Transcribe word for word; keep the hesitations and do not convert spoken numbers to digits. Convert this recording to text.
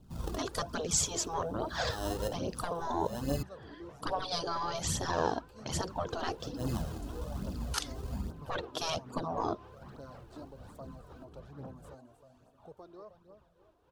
del catolicismo, ¿no? Eh, cómo, cómo llegó esa, esa cultura aquí. Porque como